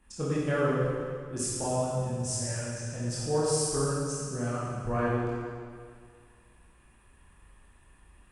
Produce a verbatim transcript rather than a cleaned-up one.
So the Arab is fallen in the sands, and his horse spurns the ground bridled.